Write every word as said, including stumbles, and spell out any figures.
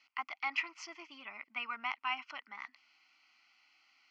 At the entrance to the theater, they were met by a footman.